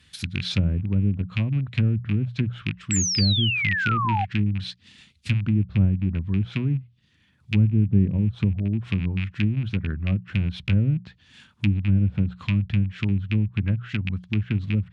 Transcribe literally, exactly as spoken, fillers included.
to decide whether the common characteristics which we have gathered from children's dreams can be applied universally, whether they also hold for those dreams that are not transparent, whose manifest content shows no connection with wishes left